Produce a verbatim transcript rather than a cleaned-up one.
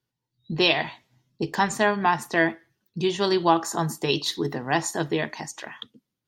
There, the concertmaster usually walks on stage with the rest of the orchestra.